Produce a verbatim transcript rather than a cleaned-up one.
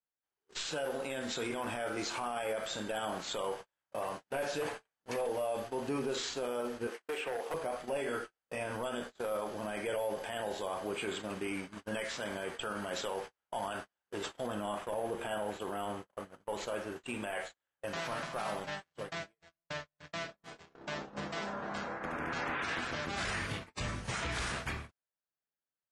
settle in so you don't have these high ups and downs. So um, that's it. We'll uh, we'll do this uh, the official hookup later and run it uh, when I get all the panels off, which is going to be the next thing I turn myself on, is pulling off all the panels around on both sides of the T-Max and the front crowling. So I can